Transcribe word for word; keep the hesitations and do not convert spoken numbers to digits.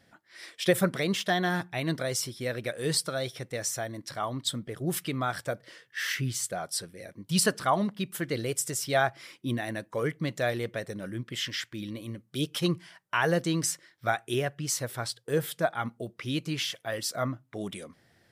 Stefan Brennsteiner, einunddreißigjähriger Österreicher, der seinen Traum zum Beruf gemacht hat, Skistar zu werden. Dieser Traum gipfelte letztes Jahr in einer Goldmedaille bei den Olympischen Spielen in Peking. Allerdings war er bisher fast öfter am O P-Tisch als am Podium.